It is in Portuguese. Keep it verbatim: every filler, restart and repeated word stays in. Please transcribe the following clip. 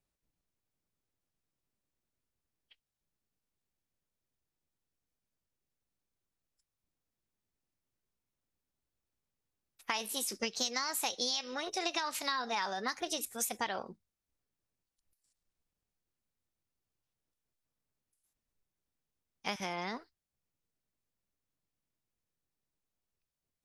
Faz isso, porque, nossa, e é muito legal o final dela. Não acredito que você parou. Aham.